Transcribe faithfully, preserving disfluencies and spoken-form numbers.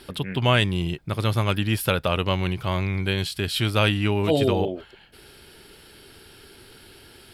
ちょっと前に中島さんがリリースされたアルバムに関連して取材を一度